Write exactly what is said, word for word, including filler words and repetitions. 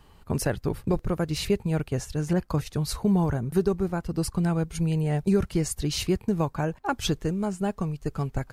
koncertów, bo prowadzi świetnie orkiestrę, z lekkością, z humorem. Wydobywa to doskonałe brzmienie i orkiestry, i świetny wokal, a przy tym ma znakomity kontakt